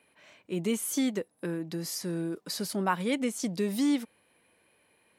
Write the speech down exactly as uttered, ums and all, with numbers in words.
et décident euh, de se, se sont mariés, décident de vivre